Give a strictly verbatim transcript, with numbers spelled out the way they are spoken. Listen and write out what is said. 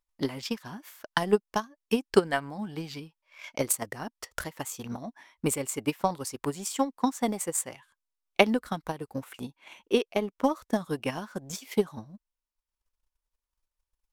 La girafe a le pas étonnamment léger. Elle s'adapte très facilement, mais elle sait défendre ses positions quand c'est nécessaire. Elle ne craint pas le conflit et elle porte un regard différent